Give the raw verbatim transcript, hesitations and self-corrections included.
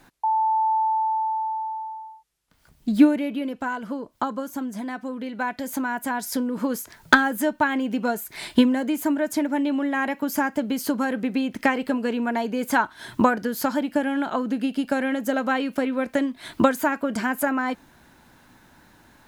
यो radio Nepal हो। अब सम्झना पौडेलबाट समाचार सुन्नुहोस्। आज पानी दिवस। हिमनदी संरक्षण भन्ने मूल नाराको साथ विश्वभर विविध कार्यक्रम गरी मनाइँदैछ। बढ्दो शहरीकरण, औद्योगिकीकरण, जलवायु परिवर्तन, वर्षाको ढाँचामा